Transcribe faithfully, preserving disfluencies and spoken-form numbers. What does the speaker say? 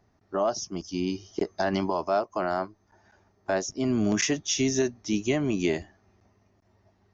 راست میگی؟ یعنی باور کنم؟ پس این موشه چیز دیگه میگه.